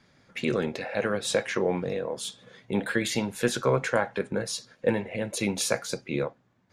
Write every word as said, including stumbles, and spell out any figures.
appealing to heterosexual males, increasing physical attractiveness and enhancing sex appeal.